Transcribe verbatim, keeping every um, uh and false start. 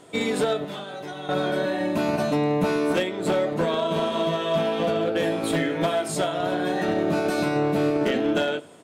of my life, things are brought into my sight. In the